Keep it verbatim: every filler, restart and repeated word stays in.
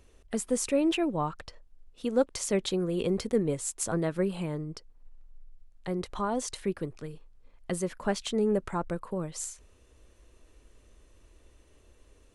As the stranger walked, he looked searchingly into the mists on every hand, and paused frequently, as if questioning the proper course.